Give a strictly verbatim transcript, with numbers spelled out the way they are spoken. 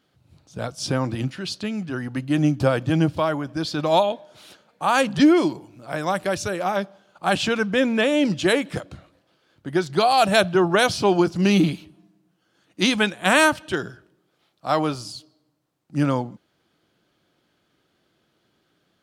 Does that sound interesting? Are you beginning to identify with this at all? I do. I, like I say, I, I should have been named Jacob because God had to wrestle with me even after I was, you know,